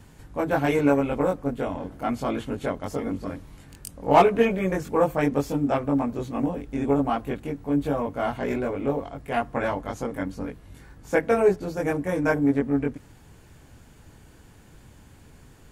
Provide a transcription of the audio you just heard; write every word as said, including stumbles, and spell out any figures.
కొంచెం హైయర్ లెవెల్లో కూడా కొంచెం కన్సాలిడేషన్ వచ్చే అవకాశాలు కలుగుతున్నాయి. వాలటిలిటీ ఇండెక్స్ కూడా ఫైవ్ పర్సెంట్ దాటడం మనం చూస్తున్నాము. ఇది కూడా మార్కెట్కి కొంచెం ఒక హై లెవెల్లో క్యాప్ పడే అవకాశాలు కనిపిస్తుంది. సెక్టర్ వైజ్ చూస్తే కనుక ఇందాక మీరు చెప్పినట్టు